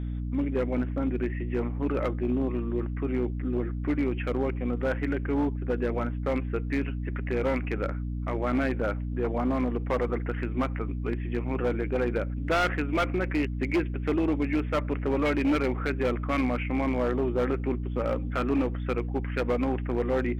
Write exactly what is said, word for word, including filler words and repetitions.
موږ د افغانستان د رئیس جمهور عبدالنور لوړپوړي او چارواکو نه دا هیله کوو چې د افغانستان سفیر چې په تهران کې ده افغانۍ ده د افغانانو لپاره دلته خدمت رئیس جمهور را لېږلی ده دا خدمت نه کوي د ګیز په څلورو بجو سا پورته ولاړې نر او ښځې هلکان ماشومان واړه او زاړه ټول په سالونه او په سرکو په خیابانو ورته ولاړې